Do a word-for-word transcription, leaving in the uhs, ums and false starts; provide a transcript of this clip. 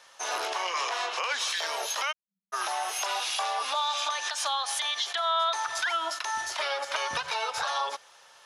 I feel better. Long like a sausage dog. Poop, poop, poop, poop, poop.